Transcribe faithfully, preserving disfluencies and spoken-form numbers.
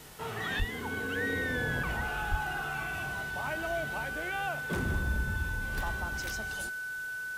擺樓去排隊啊！八百尺膝頭。